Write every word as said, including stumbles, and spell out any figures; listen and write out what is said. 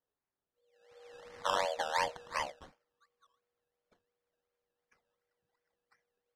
On the right pipe.